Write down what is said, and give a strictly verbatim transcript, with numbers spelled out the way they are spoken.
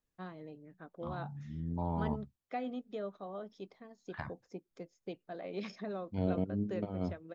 ได้อะไรเงี้ยค่ะเพราะอ๋ว่าอมันใกล้นิดเดียวเขาก็คิดห้าสิบครับหกสิบเจ็ดสิบอะไรอย่างเงี้ยเราอ๋เราก็เตือนอคุณแชมป์